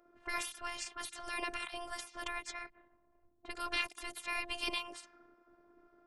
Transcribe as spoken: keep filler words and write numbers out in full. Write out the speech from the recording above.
First wish was to learn about English literature, to go back to its very beginnings.